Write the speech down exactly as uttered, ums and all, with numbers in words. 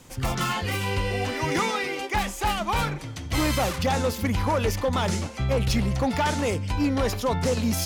Comali. ¡Uy, uy, uy! ¡Qué sabor! Prueba ya los frijoles Comali, el chili con carne y nuestro delicioso